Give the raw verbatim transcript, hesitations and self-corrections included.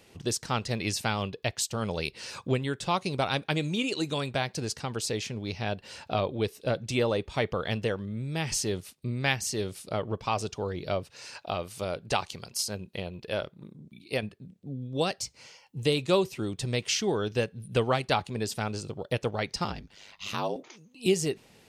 this content is found externally. When you're talking about, I'm, I'm immediately going back to this conversation we had uh, with uh, D L A Piper and their massive, massive uh, repository of of uh, documents and and uh, and what they go through to make sure that the right document is found at the right time. How is it